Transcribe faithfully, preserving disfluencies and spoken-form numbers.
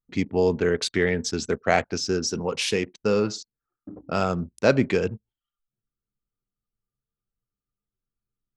people, their experiences, their practices, and what shaped those. Um, that'd be good.